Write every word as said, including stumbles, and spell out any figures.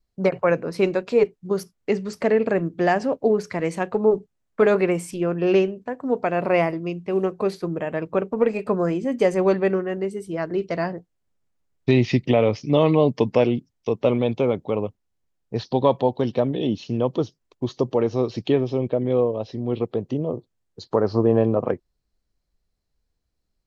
De acuerdo, siento que bus- es buscar el reemplazo o buscar esa como progresión lenta como para realmente uno acostumbrar al cuerpo, porque como dices, ya se vuelven una necesidad literal. Sí, sí, claro. No, no, total, totalmente de acuerdo. Es poco a poco el cambio y si no, pues justo por eso, si quieres hacer un cambio así muy repentino, pues por eso vienen las